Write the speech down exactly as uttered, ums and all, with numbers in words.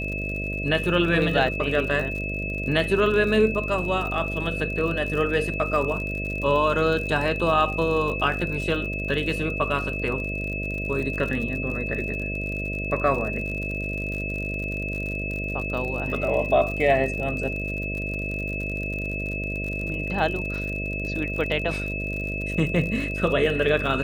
Natural way में पक जाता है। नेचुरल वे में भी पका हुआ आप समझ सकते हो, नेचुरल वे से पका हुआ, और चाहे तो आप आर्टिफिशियल तरीके से भी पका सकते हो, कोई दिक्कत नहीं है, दोनों ही तरीके से पका हुआ है। देखिए पका हुआ है। बताओ अब आप क्या है इसका आंसर? मीठा आलू, स्वीट पोटैटो। तो भाई अंदर का कहाँ